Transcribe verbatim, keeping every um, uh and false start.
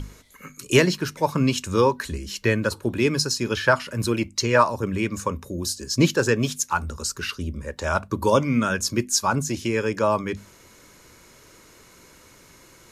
Ehrlich gesprochen nicht wirklich, denn das Problem ist, dass die Recherche ein Solitär auch im Leben von Proust ist. Nicht, dass er nichts anderes geschrieben hätte. Er hat begonnen als Mitzwanzigjähriger mit